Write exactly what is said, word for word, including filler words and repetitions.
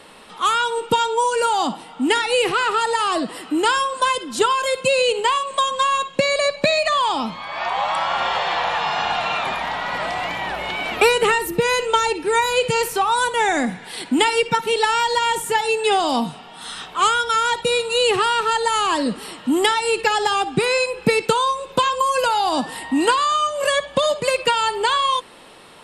Ang Pangulo na ihahalal ng majority ng mga Pilipino. It has been my greatest honor na ipakilala sa inyo ang ating ihahalal na ikalabing pitong Pangulo ng